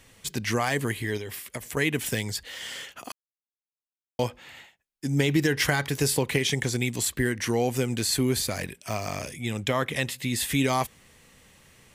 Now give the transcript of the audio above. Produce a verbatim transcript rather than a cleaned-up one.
the driver here. They're f- afraid of things. Uh, maybe they're trapped at this location because an evil spirit drove them to suicide. Uh, you know, dark entities feed off